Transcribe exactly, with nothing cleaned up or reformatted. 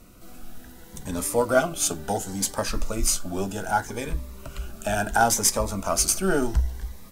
in the foreground, so both of these pressure plates will get activated. And as the skeleton passes through,